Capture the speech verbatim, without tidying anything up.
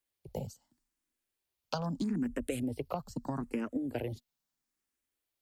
Talon ilmettä pehmesi kaksi korkeaa Unkarin